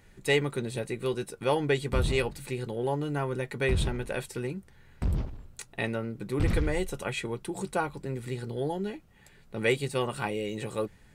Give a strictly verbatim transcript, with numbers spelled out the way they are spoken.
thema kunnen zetten. Ik wil dit wel een beetje baseren op de Vliegende Hollander. Nou we lekker bezig zijn met de Efteling. En dan bedoel ik ermee dat als je wordt toegetakeld in de Vliegende Hollander. Dan weet je het wel, dan ga je in zo'n groot...